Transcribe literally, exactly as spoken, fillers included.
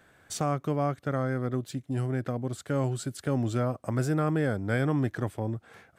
Sáková, která je vedoucí knihovny Táborského husitského muzea, a mezi námi je nejenom mikrofon,